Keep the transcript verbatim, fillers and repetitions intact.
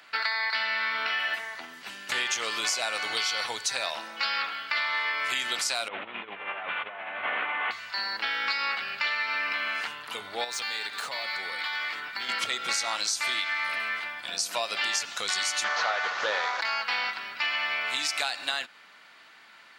Pedro lives out of the Wisher Hotel. He looks out a window without glass. The walls are made of cardboard. Newspapers on his feet. And his father beats him because he's too tired to beg. He's got nine